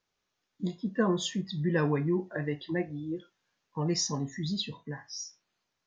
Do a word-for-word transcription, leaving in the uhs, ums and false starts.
Il quitta ensuite Bulawayo avec Maguire en laissant les fusils sur place.